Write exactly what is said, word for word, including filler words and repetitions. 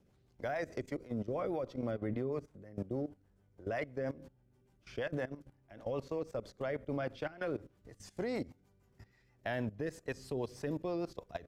Guys, if you enjoy watching my videos, then do like them, share them, and also subscribe to my channel. It's free. And this is so simple, so I